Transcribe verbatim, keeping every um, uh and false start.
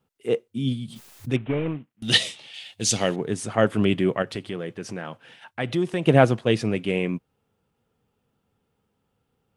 it, the game. It's hard. It's hard for me to articulate this now. I do think it has a place in the game.